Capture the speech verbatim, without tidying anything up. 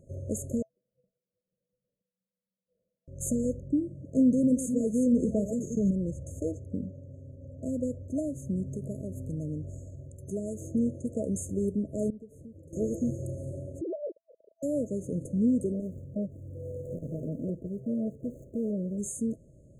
Es kann Zeiten, in denen zwar jene Überraschungen nicht fehlten, aber gleichmütiger aufgenommen, gleichmütiger ins Leben eingefügt wurden, traurig und müde machten, aber im Übrigen auf das Stehen ließen,